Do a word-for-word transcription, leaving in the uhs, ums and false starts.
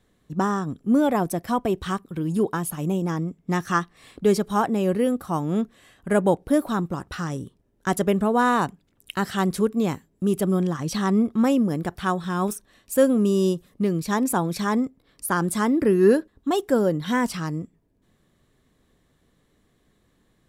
บ้างเมื่อเราจะเข้าไปพักหรืออยู่อาศัยในนั้นนะคะโดยเฉพาะในเรื่องของระบบเพื่อความปลอดภัยอาจจะเป็นเพราะว่าอาคารชุดเนี่ยมีจำนวนหลายชั้นไม่เหมือนกับทาวน์เฮาส์ซึ่งมีหนึ่งชั้นสองชั้นสามชั้นหรือไม่เกินห้าชั้น